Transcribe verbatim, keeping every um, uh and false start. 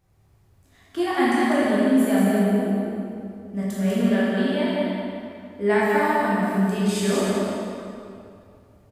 Kila andiko lenye pumzi ya Mungu na tumaini la dunia lafaa kwa mafundisho,